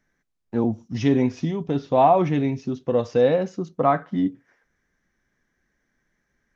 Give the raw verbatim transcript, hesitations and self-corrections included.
Eu gerencio o pessoal, gerencio os processos para que